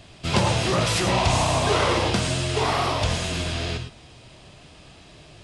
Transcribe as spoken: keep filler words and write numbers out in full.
Oppression!